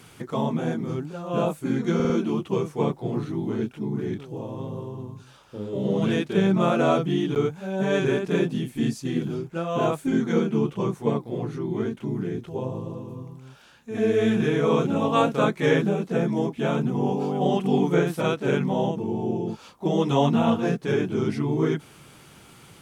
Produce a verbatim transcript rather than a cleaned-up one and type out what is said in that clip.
Et quand même la fugue d'autrefois qu'on jouait tous les trois. On était malhabile, elle était difficile, la fugue d'autrefois qu'on jouait tous les trois. Et Léonore attaquait le thème au piano, on trouvait ça tellement beau qu'on en arrêtait de jouer.